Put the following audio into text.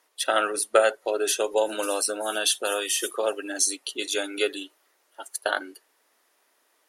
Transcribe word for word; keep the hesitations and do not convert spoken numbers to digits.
چند روز بعد پادشاه با ملازمانش برای شکار به نزدیکی جنگلی رفتند.